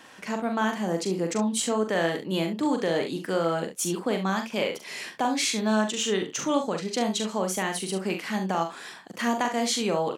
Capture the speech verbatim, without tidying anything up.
Cabramatta 的这个中秋的年度的一个集会 market， 当时呢就是出了火车站之后下去就可以看到，它大概是有